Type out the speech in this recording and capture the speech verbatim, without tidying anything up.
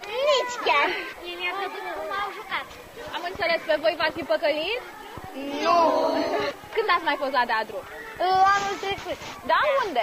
Nici chiar. El mi-a plăcut cum au jucat. Am înțeles, pe voi v-ați fi păcălit? Nu. Când ați mai fost la teatru? Anul trecut. Da? Unde?